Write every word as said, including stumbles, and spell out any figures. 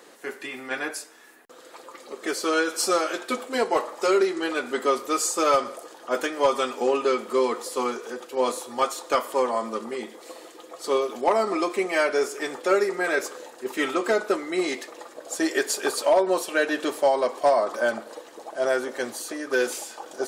fifteen minutes. Okay, so it's uh, it took me about thirty minutes because this um, I think was an older goat, so it was much tougher on the meat. So what I'm looking at is in thirty minutes, if you look at the meat, see it's it's almost ready to fall apart, and and as you can see this, it's